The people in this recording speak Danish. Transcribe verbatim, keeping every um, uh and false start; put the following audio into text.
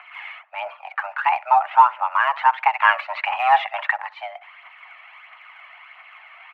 Men et konkret mål for, hvor meget topskattegrænsen skal hæves, ønsker partiet